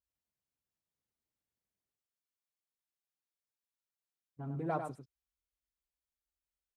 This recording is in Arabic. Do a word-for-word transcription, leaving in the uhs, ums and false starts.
كان بيلعب في